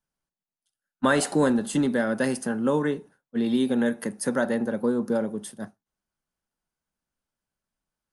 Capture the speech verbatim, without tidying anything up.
Mais kuuendat sünnipäeva tähistanud Lowry oli liiga nõrk, et sõbrad endale koju peole kutsuda.